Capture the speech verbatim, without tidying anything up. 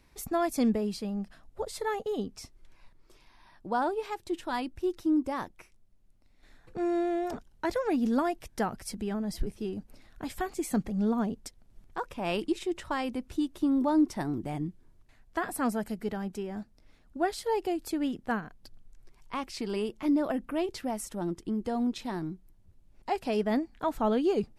This night in Beijing, what should I eat? Well, you have to try Peking duck. Mm, I don't really like duck, to be honest with you. I fancy something light. Okay, you should try the Peking wonton then. That sounds like a good idea. Where should I go to eat that? Actually, I know a great restaurant in Dongcheng. Okay then, I'll follow you.